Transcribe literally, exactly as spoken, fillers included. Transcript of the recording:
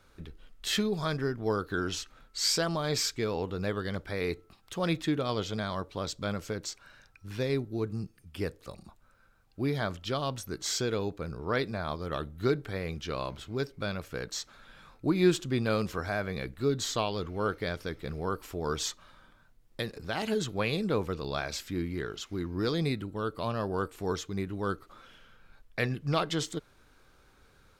two hundred workers, semi-skilled, and they were going to pay twenty-two dollars an hour plus benefits. They wouldn't get them. We have jobs that sit open right now that are good-paying jobs with benefits. We used to be known for having a good, solid work ethic and workforce, and that has waned over the last few years. We really need to work on our workforce. We need to work, and not just